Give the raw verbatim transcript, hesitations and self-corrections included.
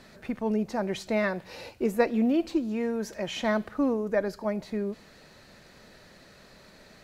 people need to understand is that you need to use a shampoo that is going to